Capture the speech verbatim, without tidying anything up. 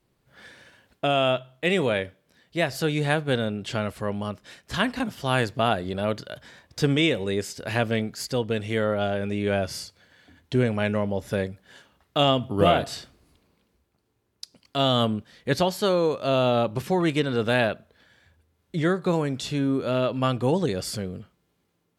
Uh, anyway, yeah. So you have been in China for a month. Time kind of flies by, you know. To, to me, at least, having still been here uh, in the U S, doing my normal thing. Um, right. But um, it's also uh, before we get into that, you're going to uh, Mongolia soon.